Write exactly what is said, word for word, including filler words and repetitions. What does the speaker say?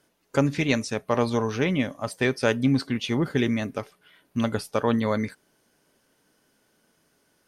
Конференция по разоружению остается одним из ключевых элементов многостороннего механизма.